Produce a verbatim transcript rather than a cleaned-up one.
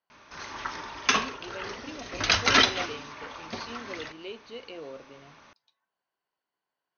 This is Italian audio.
Livello primo, operatore della lente, il singolo di legge e ordine.